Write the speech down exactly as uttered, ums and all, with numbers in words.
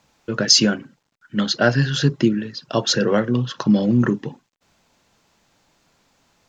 Colocación: nos hace susceptibles a observarlos como un grupo.